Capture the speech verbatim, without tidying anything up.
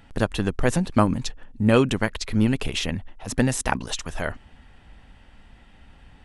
but up to the present moment, no direct communication has been established with her.